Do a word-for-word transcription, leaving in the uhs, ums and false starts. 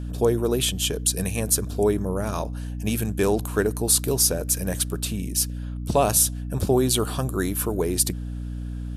employee relationships, enhance employee morale, and even build critical skill sets and expertise. Plus, employees are hungry for ways to